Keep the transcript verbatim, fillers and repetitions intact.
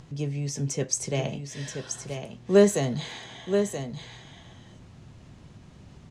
give you some tips today. Give you some tips today. Listen, listen.